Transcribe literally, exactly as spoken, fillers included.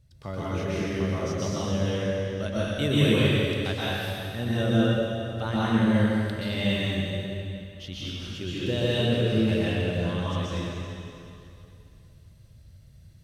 part of the tree, part still not there. But uh, either way, I, I ended up finding her, and she, she, she was dead.